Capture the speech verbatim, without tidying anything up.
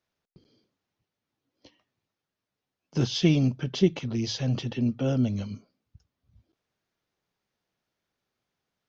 The scene particularly centered in Birmingham.